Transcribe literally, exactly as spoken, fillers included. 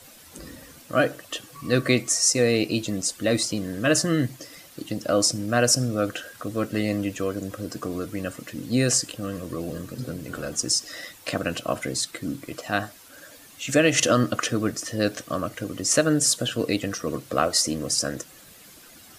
Right. Locate C I A agents Blaustein and Madison. Agent Elson Madison worked covertly in the Georgian political arena for two years, securing a role in President Nikolai's cabinet after his coup d'etat. She vanished on October the third. On October the seventh, Special Agent Robert Blaustein was sent